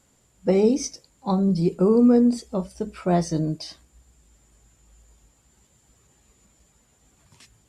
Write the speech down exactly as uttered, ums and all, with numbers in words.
Based on the omens of the present.